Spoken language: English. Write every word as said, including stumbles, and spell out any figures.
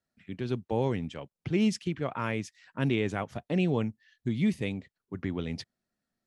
who does a boring job. Please keep your eyes and ears out for anyone who you think would be willing to